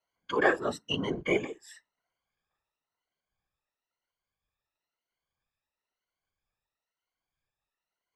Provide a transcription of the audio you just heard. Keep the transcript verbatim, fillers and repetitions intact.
Duraznos y nenteles.